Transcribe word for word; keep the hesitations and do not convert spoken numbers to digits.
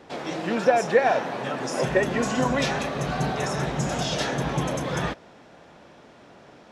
Use that jab. Okay, use your reach.